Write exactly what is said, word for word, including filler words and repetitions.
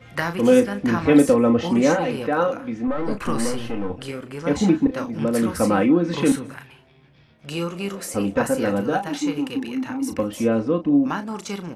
זאת אומרת, מלחמת העולם השנייה הייתה בזמן התרומה שלו. איך הוא מתנהג בזמן המלחמה? היו איזה שהם... המתחת לרדאר, בפרשייה הזאת הוא